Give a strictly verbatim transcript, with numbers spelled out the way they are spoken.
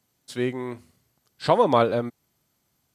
Deswegen schauen wir mal. Ähm,